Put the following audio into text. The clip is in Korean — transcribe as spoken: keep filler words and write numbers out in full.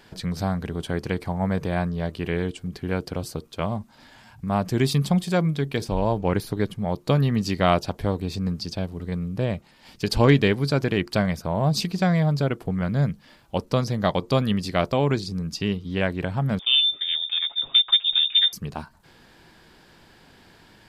증상 그리고 저희들의 경험에 대한 이야기를 좀 들려드렸었죠. 아마 들으신 청취자분들께서 머릿속에 좀 어떤 이미지가 잡혀 계시는지 잘 모르겠는데 이제 저희 내부자들의 입장에서 식이장애 환자를 보면은 어떤 생각, 어떤 이미지가 떠오르시는지 이야기를 하면 있습니다.